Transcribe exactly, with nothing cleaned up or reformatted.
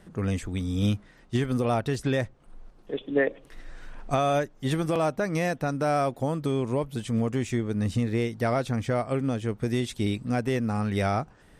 多人属于日本多啦，这是嘞，这是嘞。呃，日本多啦，当年谈到广东罗子中国州学本的新人，亚个长沙二那就不得去，我的南里啊。